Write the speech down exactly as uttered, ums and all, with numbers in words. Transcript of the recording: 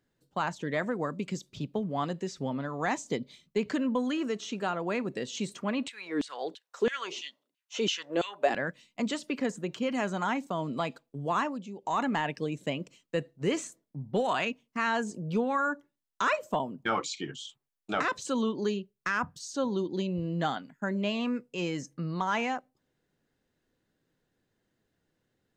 plastered everywhere because people wanted this woman arrested. They couldn't believe that she got away with this. She's twenty-two years old. Clearly, she, she should know better. And just because the kid has an iPhone, like, why would you automatically think that this boy has your iPhone? No excuse. No. Absolutely, absolutely none. Her name is Maya